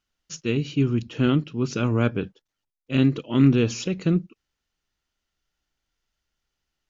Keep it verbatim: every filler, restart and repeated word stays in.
The next day he returned with a rabbit, and on the second